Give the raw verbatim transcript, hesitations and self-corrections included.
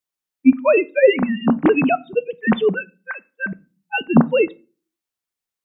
He's quite exciting and living up to the potential that, that, that has in place.